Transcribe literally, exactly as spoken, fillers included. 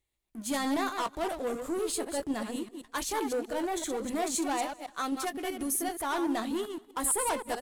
ज्यांना आपण ओळखूही शकत नाही अशा लोकांना शोधण्याशिवाय आमच्याकडे दुसरं काम नाही असं वाटतं